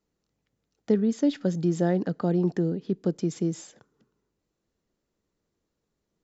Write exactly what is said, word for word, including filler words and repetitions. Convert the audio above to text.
The research was designed according to hypothesis.